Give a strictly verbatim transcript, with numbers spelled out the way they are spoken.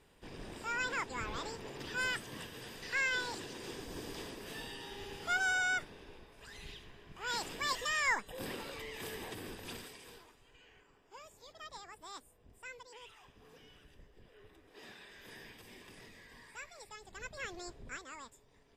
So I hope you are ready. Ha! Hi! Hello! Wait, wait, no! Whose stupid idea was this? Somebody who... Something is going to come up behind me. I know it.